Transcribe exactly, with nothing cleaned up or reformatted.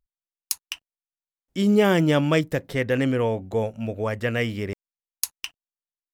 inyanya maita kenda nĩ mĩrongo mũgwanja na igĩrĩ.